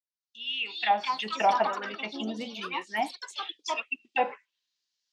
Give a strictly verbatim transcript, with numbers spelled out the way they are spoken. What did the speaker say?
E o prazo de troca dela ali tá quinze dias, né. Só que o que que